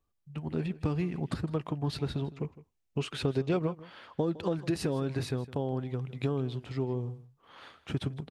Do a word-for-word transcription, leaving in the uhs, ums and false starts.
De mon avis, Paris ont très mal commencé la saison, tu vois. Je pense que c'est indéniable, hein. En, en L D C, en L D C, hein, pas en Ligue un. Ligue un, ils ont toujours euh, tué tout le monde.